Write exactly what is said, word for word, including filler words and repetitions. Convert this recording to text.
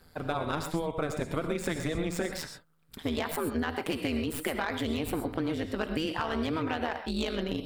dal na stôl presne tvrdý sex, jemný sex? Ja som na takej tej miske váh, že nie som úplne že tvrdý, ale nemám rada jemný.